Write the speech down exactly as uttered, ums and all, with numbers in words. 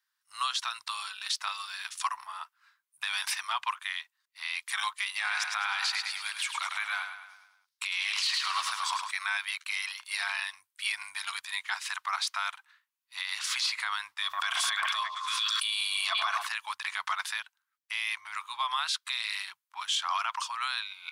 No es tanto el estado de forma de Benzema, porque eh, creo que ya está a ese nivel de su carrera, que él se conoce mejor que nadie, que él ya entiende lo que tiene que hacer para estar eh, físicamente perfecto y aparecer como tiene que aparecer. Eh, me preocupa más que, pues ahora, por ejemplo, el,